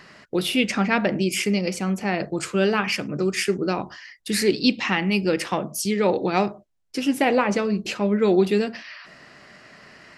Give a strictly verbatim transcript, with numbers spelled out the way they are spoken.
我去长沙本地吃那个湘菜，我除了辣什么都吃不到，就是一盘那个炒鸡肉，我要就是在辣椒里挑肉，我觉得